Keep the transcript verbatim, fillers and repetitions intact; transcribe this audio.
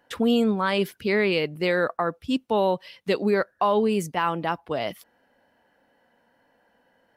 tween life period, there are people that we're always bound up with.